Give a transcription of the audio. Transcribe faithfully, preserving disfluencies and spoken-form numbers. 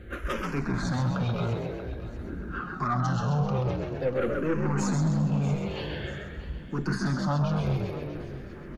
Take a sample, but I'm just hoping that with a bit more synergy with the six hundred.